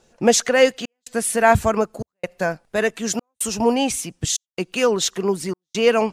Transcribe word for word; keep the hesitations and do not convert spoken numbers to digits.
mas creio que esta será a forma correta para que os nossos munícipes, aqueles que nos elegeram,